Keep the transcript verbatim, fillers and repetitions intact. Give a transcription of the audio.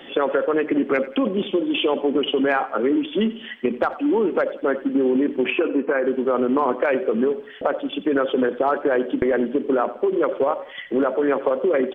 C'est en fait qu'on est qu'il prend toute disposition pour que le sommet réussisse. Les tapis rouges pratiquement qui déroulent pour chef d'État et de gouvernement en cas comme participer dans ce sommet ça que Haïti réalisé pour la première fois, ou la première fois tout Haïti